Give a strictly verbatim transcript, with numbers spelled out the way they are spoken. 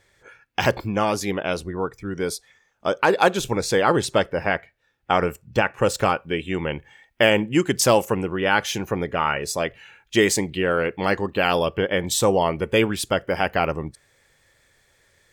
ad nauseum as we work through this. Uh, I, I just want to say I respect the heck out of Dak Prescott, the human. And you could tell from the reaction from the guys like Jason Garrett, Michael Gallup, and so on, that they respect the heck out of him.